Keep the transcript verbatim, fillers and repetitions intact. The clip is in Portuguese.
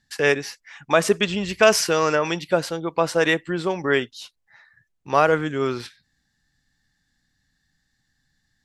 séries. Mas você pediu indicação, né? Uma indicação que eu passaria é Prison Break. Maravilhoso.